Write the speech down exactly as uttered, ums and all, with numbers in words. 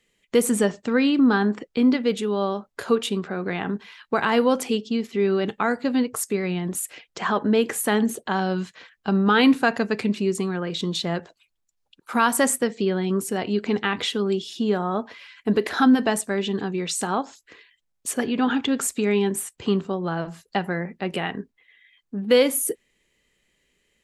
This is a three-month individual coaching program where I will take you through an arc of an experience to help make sense of a mindfuck of a confusing relationship, process the feelings so that you can actually heal and become the best version of yourself so that you don't have to experience painful love ever again. This